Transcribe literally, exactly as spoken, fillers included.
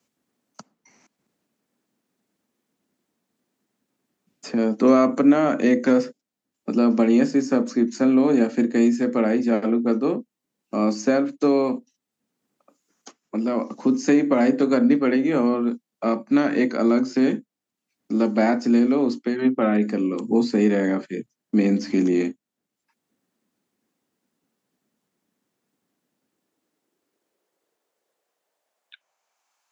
अच्छा, तो आप ना एक मतलब बढ़िया सी सब्सक्रिप्शन लो या फिर कहीं से पढ़ाई चालू कर दो। और सेल्फ तो मतलब खुद से ही पढ़ाई तो करनी पड़ेगी, और अपना एक अलग से मतलब बैच ले लो, उस पे भी पढ़ाई कर लो, वो सही रहेगा फिर मेंस के लिए।